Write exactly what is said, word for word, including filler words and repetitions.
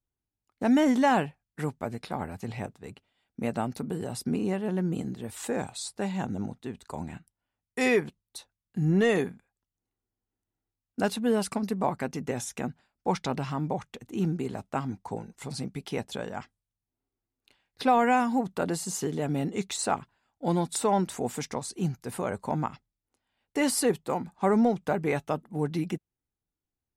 Jag mejlar, ropade Klara till Hedvig, medan Tobias mer eller mindre föste henne mot utgången. Ut! Nu! När Tobias kom tillbaka till desken borstade han bort ett inbillat dammkorn från sin pikétröja. Klara hotade Cecilia med en yxa och något sånt får förstås inte förekomma. Dessutom har de motarbetat vår dig-